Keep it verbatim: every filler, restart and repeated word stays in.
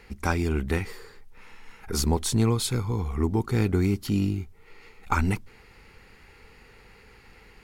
tajil dech, zmocnilo se ho hluboké dojetí a ne...